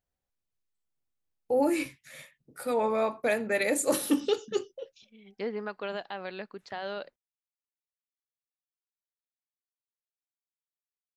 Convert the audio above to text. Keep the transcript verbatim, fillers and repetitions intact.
Uy, ¿cómo me va a aprender eso? Yo sí me acuerdo haberlo escuchado